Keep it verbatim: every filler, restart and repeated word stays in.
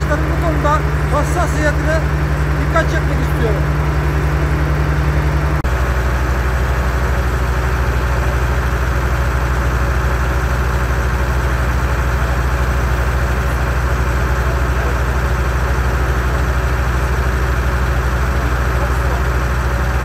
Bu konuda hassasiyetine dikkat çekmek istiyorum.